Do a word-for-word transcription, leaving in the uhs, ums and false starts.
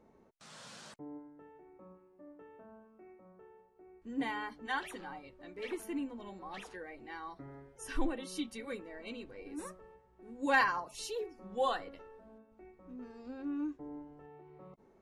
Nah, not tonight. I'm babysitting the little monster right now. So what is she doing there anyways? Mm-hmm. Wow, she would! Mm-hmm.